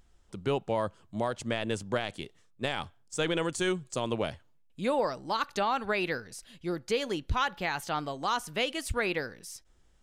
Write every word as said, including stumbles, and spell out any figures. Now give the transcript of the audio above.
the Built Bar March Madness bracket. Now, segment number two, it's on the way. Your Locked On Raiders, your daily podcast on the Las Vegas Raiders.